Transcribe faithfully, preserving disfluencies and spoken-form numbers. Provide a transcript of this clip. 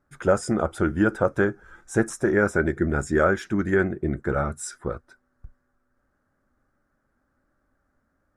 Klassen absolviert hatte, setzte er seine Gymnasialstudien in Graz fort.